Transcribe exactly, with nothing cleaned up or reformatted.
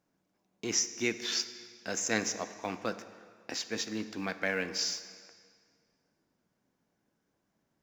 It gives a sense of comfort, especially to my parents.